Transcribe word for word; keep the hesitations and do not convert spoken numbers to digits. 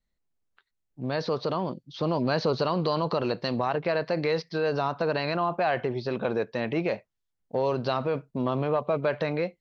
मैं सोच रहा हूँ, सुनो मैं सोच रहा हूँ दोनों कर लेते हैं। बाहर क्या रहता है, गेस्ट जहां तक रहेंगे ना वहां पे आर्टिफिशियल कर देते हैं, ठीक है। और जहाँ पे मम्मी पापा बैठेंगे